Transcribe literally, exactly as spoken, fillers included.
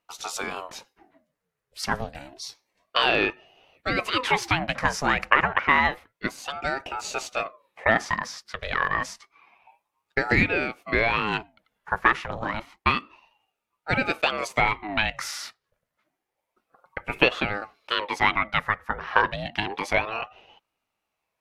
to see it several games. Uh, it's interesting because, like, I don't have a single consistent process, to be honest. In a my professional life, but one of the things that makes a professional game designer different from a hobby game designer